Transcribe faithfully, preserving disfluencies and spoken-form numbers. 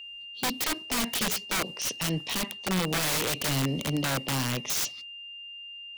He took back his books and packed them away again in their bags.